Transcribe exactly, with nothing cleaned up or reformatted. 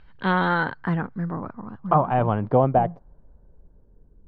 Uh, I don't remember what. what, what oh, I wanted going back.